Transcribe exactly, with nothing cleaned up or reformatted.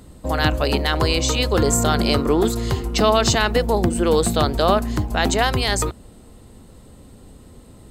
هنرهای نمایشی گلستان امروز چهارشنبه با حضور استاندار و جمعی از